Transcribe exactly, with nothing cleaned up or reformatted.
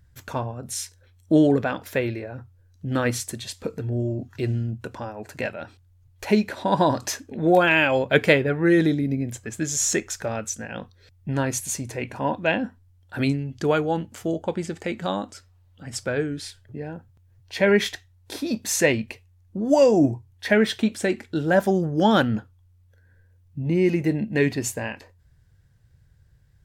cards, all about failure. Nice to just put them all in the pile together. Take Heart. Wow. Okay, they're really leaning into this. This is six cards now. Nice to see Take Heart there. I mean, do I want four copies of Take Heart? I suppose, yeah. Cherished Keepsake. Whoa! Cherished Keepsake level one. Nearly didn't notice that.